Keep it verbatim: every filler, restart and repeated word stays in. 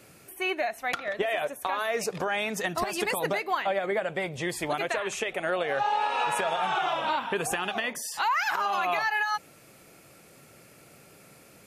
See this right here. This yeah, yeah. Eyes, brains, and oh, testicles. You missed the big one. Oh, yeah, we got a big, juicy Look one, which that. I was shaking earlier. Oh! You see how that one? Oh. Hear the sound it makes? Oh, oh. I got it all.